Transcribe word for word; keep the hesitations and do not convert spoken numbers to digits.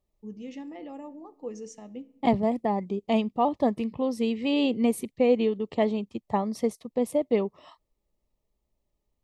por dia já melhora alguma coisa, sabe? É verdade, é importante, inclusive nesse período que a gente tá, não sei se tu percebeu,